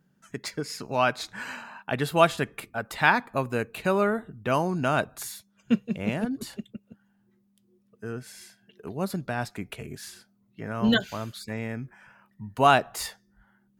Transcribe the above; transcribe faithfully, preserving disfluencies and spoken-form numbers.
I just watched. I just watched a, Attack of the Killer Donuts, and it was it wasn't Basket Case. You know no. what I'm saying? But